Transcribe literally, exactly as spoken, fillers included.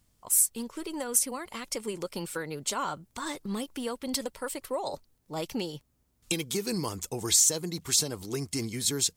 including those who aren't actively looking for a new job, but might be open to the perfect role, like me. In a given month, over seventy percent of LinkedIn users